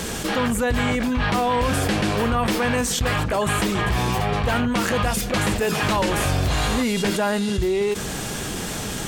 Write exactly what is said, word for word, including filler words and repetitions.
unser Leben aus. Und auch wenn es schlecht aussieht, dann mache das Beste draus. Liebe dein Leben.